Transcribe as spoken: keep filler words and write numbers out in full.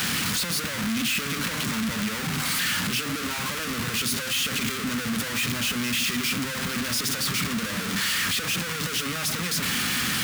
Co zrobić, jakie kroki Pan podjął, żeby na kolejne uroczystości, jakie będą odbywały się w naszym mieście, już była odpowiednia asysta służb mundurowych. Chciałbym przypomnieć, że miasto nie jest